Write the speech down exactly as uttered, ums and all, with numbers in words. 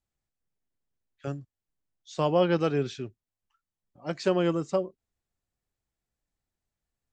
Ben sabaha kadar yarışırım. Akşama kadar sab